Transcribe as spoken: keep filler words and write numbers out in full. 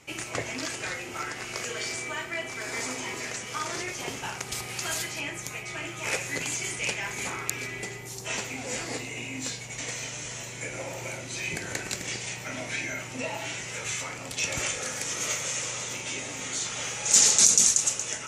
Endless Garden Bar. Delicious flatbreads, burgers, and tenders. All under ten bucks. Plus the chance to win twenty K at Ruby Tuesday dot com. Happy days. It all ends here. I love you. Yeah. The final chapter begins.